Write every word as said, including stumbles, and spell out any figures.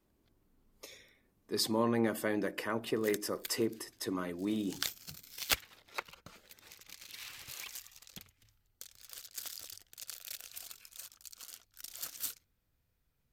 This morning I found a calculator taped to my Wii.